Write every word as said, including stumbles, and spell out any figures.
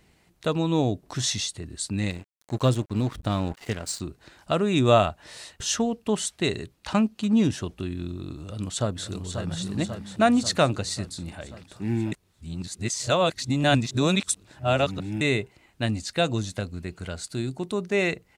ったものを駆使してですね、ご家族の負担を減らす、あるいはショートステイ短期入所というあのサービスがございましてね、何日間か施設に入ると、うん、で何日かご自宅で暮らすということで